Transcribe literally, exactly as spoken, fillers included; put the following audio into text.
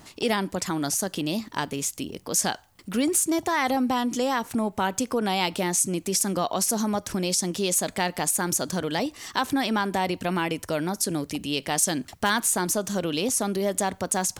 Iran पठाउन सकिने आदेश दिएको छ। ग्रिन्स नेता एडम ब्यान्डले आफ्नो पार्टीको नयाँ ग्यास नीतिसँग असहमत हुने संघीय सरकारका सांसदहरूलाई आफ्नो इमानदारी प्रमाणित गर्न चुनौती दिएका छन्। पाँच सांसदहरूले सन् दुई हजार पचास